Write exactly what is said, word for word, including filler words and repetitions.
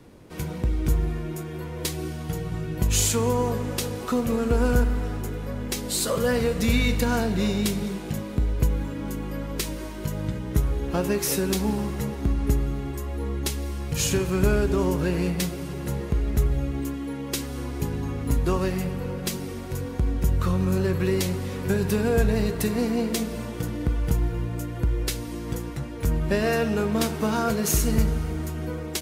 Chaud comme le soleil d'Italie, avec ses longs cheveux dorés, dorés comme les blés de l'été. Elle ne m'a pas laissé